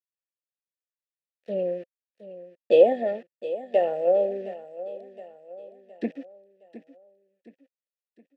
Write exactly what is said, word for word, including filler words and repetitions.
Ừm, ừm, vậy á hả? Trời ơi!